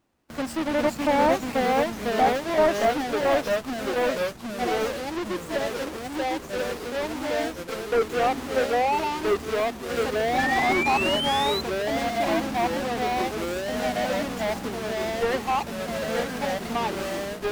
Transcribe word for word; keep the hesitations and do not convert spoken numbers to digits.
Consider the small, small, small, small, small, and at the end of the second, sex, they drop to the wall, they drop to the wall, on top of the wall, on top of the wall, and then on top of the wall, they're hot, they're hot,